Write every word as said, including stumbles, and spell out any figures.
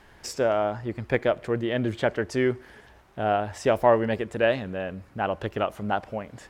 Uh, you can pick up toward the end of chapter two, uh, see how far we make it today, and then Matt will pick it up from that point.